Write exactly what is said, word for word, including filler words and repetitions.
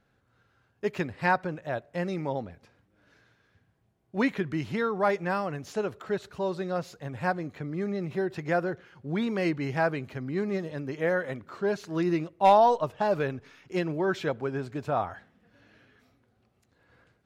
It can happen at any moment. We could be here right now, and instead of Chris closing us and having communion here together, we may be having communion in the air and Chris leading all of heaven in worship with his guitar.